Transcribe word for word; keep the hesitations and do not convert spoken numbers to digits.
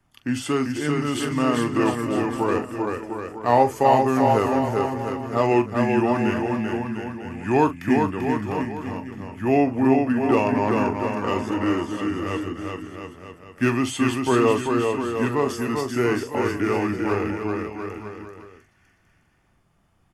He says, he in this in manner therefore pray, Our Father in heaven, hallowed be your name, your kingdom come, your will be done on earth as it is in heaven. Give us this bread, give us this day our daily bread.